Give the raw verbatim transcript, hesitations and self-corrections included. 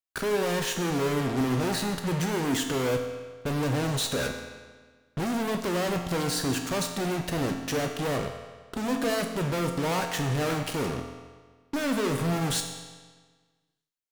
Cole Ashley Lloyd will hasten to the jewelry store from the homestead, leaving at the latter place his trusty lieutenant, Jack Young, to look after both Lodge and Harry King, neither of whom